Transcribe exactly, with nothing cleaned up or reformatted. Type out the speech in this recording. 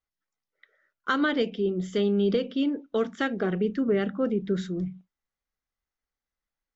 Amarekin zein nirekin hortzak garbitu beharko dituzue.